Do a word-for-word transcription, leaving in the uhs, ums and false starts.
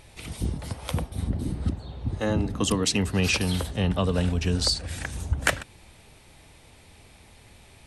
And it goes over some information in other languages.